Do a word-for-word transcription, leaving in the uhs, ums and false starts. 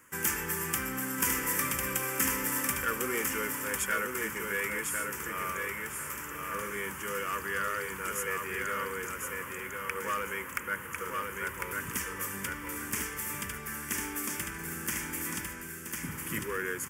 I really enjoyed playing Shadow Creek in Vegas. Shadow Creek in Vegas. I really enjoyed Aviara in San Diego and San Diego. I want to make back into back home. Back home. Keyword is